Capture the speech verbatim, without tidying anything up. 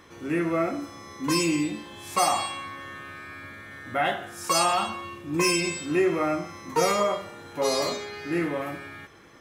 liver, knee, sa. Back, sa, knee, liver, the, per, liver.